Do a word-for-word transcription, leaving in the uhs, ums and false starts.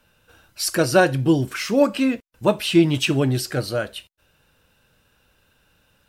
Сказать был в шоке, вообще ничего не сказать.